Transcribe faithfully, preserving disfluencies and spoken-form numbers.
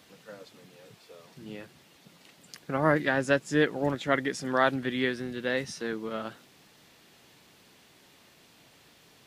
the Craftsman yet, so. Yeah. But alright guys, that's it. We're going to try to get some riding videos in today, so uh,